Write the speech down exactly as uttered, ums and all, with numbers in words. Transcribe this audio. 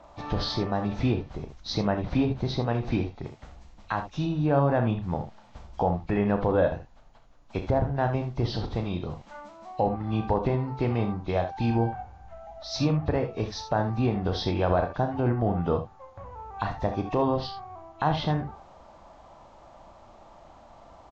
esto se manifieste, se manifieste, se manifieste, aquí y ahora mismo, con pleno poder, eternamente sostenido, omnipotentemente activo, siempre expandiéndose y abarcando el mundo, hasta que todos hayan